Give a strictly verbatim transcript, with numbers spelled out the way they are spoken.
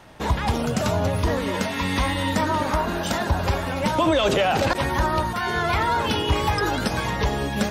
多么有钱？